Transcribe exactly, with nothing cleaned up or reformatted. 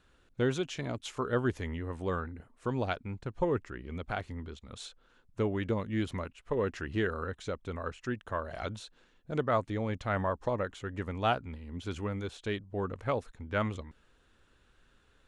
There's a chance for everything you have learned, from Latin to poetry in the packing business, though we don't use much poetry here except in our streetcar ads, and about the only time our products are given Latin names is when the State Board of Health condemns them.